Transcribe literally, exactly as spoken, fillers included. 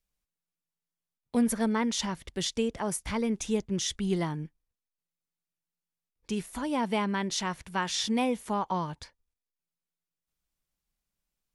Unsere Mannschaft besteht aus talentierten Spielern. Die Feuerwehrmannschaft war schnell vor Ort.